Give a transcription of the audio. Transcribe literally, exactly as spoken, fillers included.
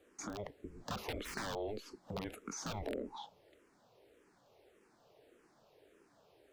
different sounds with symbols.